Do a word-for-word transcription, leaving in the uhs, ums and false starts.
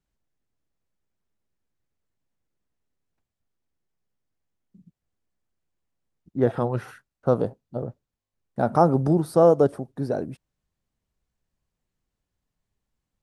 Yaşamış. Tabii. Tabii. Ya kanka Bursa da çok güzel bir